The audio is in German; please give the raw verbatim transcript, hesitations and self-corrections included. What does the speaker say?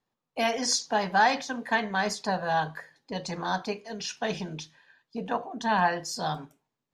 Er ist bei weitem kein Meisterwerk, der Thematik entsprechend, jedoch unterhaltsam.